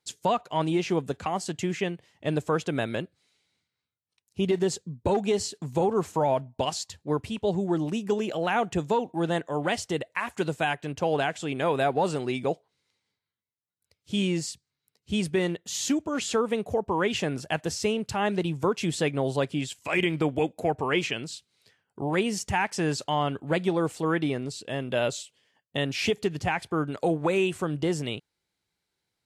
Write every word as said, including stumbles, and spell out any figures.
fuck on the issue of the Constitution and the First Amendment. He did this bogus voter fraud bust where people who were legally allowed to vote were then arrested after the fact and told, actually, no, that wasn't legal. He's he's been super serving corporations at the same time that he virtue signals like he's fighting the woke corporations, raised taxes on regular Floridians and uh, and shifted the tax burden away from Disney.